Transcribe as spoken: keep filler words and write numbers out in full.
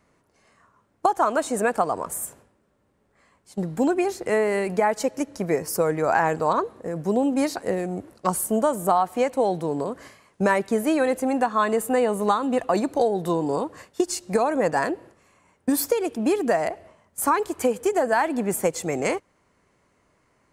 Vatandaş hizmet alamaz. Şimdi bunu bir e, gerçeklik gibi söylüyor Erdoğan. E, bunun bir e, aslında zafiyet olduğunu, merkezi yönetimin de hanesine yazılan bir ayıp olduğunu hiç görmeden, üstelik bir de sanki tehdit eder gibi seçmeni